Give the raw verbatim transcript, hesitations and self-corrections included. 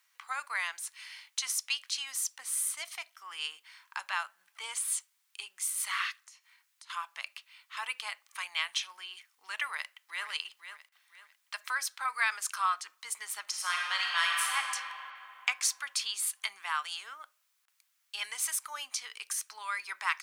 programs to speak to you specifically about this exact topic, how to get financially literate, really. really, really. The first program is called Business of Design Money Mindset, Expertise and Value, and this is going to explore your back